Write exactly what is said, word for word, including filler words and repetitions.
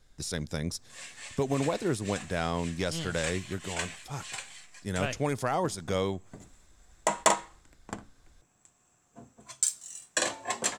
the same things. But when weathers went down yesterday, mm. you're going, fuck. You know, right. twenty-four hours ago,